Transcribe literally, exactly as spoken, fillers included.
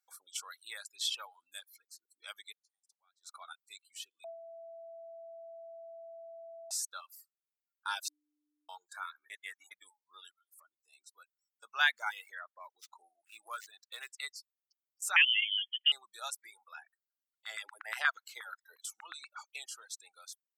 from Detroit. He has this show on Netflix. If you ever get a chance to watch, it's called I Think You Should Leave. Stuff I've seen a long time. And they, they do really, really funny things. But the black guy in here I thought was cool. He wasn't, and it's, it's, it would be us being black. And when they have a character, it's really interesting us